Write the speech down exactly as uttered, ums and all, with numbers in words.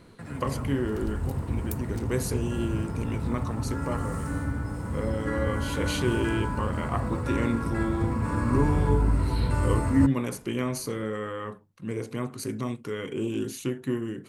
Parce que, euh, comme je l'ai dit, je vais essayer de maintenant commencer par euh, euh, chercher par- à côté un nouveau boulot, euh, vu mon expérience, euh, mes expériences précédentes euh, et ce que